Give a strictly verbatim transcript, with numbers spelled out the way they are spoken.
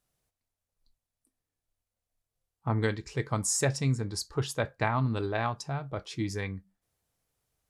I'm going to click on Settings and just push that down on the Layout tab by choosing